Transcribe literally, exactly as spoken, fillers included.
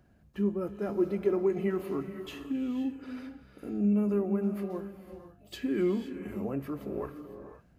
Do about that. We did get a win here for two. Another win for two. And a win for four.